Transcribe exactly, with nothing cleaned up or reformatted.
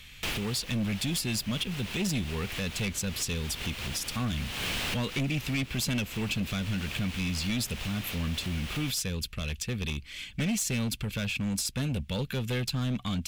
force and reduces much of the busy work that takes up salespeople's time. While eighty-three percent of Fortune five hundred companies use the platform to improve sales productivity, many sales professionals spend the bulk of their time on